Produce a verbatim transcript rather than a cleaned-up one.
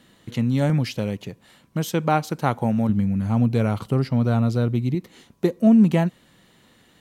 که نیای مشترکه، مثل بحث تکامل میمونه، همون درخت‌ها رو شما در نظر بگیرید، به اون میگن